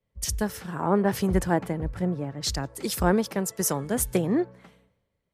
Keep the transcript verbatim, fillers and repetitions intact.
der Frauen, da findet heute eine Premiere statt. Ich freue mich ganz besonders, denn